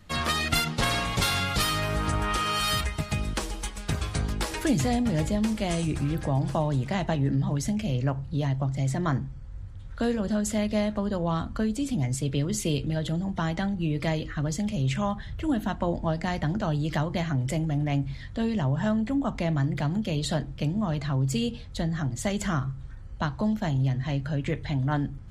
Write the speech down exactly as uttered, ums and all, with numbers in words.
歡迎收聽每個鐘嘅粵語廣播，而家係八月五號星期六，以下係國際新聞。據路透社嘅報道話，據知情人士表示，美國總統拜登預計下個星期初將會發布外界等待已久嘅行政命令，對流向中國嘅敏感技術、境外投資進行篩查。白宮發言人係拒絕評論。